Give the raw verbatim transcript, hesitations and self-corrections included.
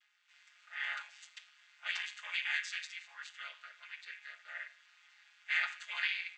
half. I used twenty-nine sixty-four stroke, but let me take that back. Half twenty